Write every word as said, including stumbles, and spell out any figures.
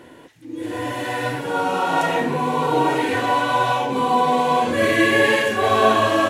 Niechaj moja modlitwa